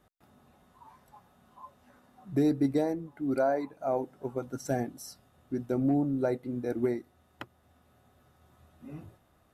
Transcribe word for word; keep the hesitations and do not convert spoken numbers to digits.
They began to ride out over the sands, with the moon lighting their way.